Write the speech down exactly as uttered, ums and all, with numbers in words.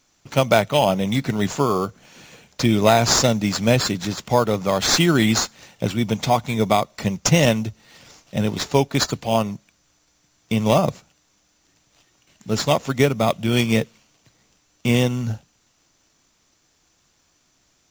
come back on, and you can refer to last Sunday's message. It's part of our series as we've been talking about contend, and it was focused upon in love. Let's not forget about doing it in